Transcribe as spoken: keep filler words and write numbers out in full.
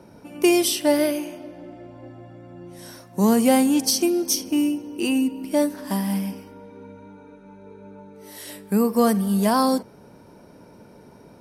滴水，我愿意倾起一片海。如果你要